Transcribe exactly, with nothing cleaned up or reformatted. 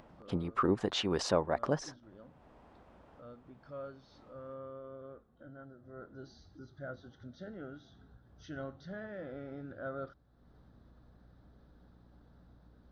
Can you prove that she was so reckless? Uh, because, uh, and then the, this, this passage continues, Shinotain erech